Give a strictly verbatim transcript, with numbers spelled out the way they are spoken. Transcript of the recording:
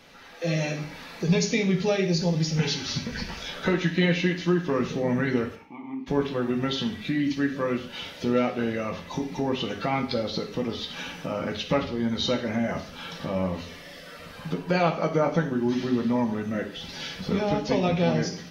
And the next team we play, there's going to be some issues. Coach, you can't shoot free throws for them either. Unfortunately, we missed some key free throws throughout the uh, course of the contest that put us, uh, especially in the second half. Uh, that I, I think we, we would normally make. So yeah, I told our guys,